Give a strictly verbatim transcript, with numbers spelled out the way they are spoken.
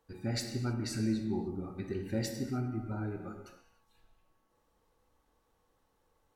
del Festival di Salisburgo e del Festival di Bayreuth.